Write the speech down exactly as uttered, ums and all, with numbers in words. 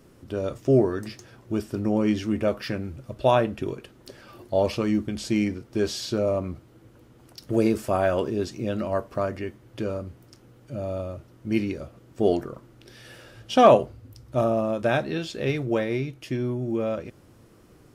uh, forge with the noise reduction applied to it. Also, you can see that this um, WAV file is in our project uh, uh, media folder. So uh, that is a way to uh,